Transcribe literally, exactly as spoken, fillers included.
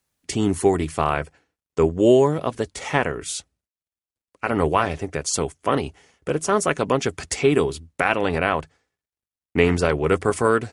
eighteen forty-five, The War of the Tatters. I don't know why I think that's so funny, but it sounds like a bunch of potatoes battling it out. Names I would have preferred: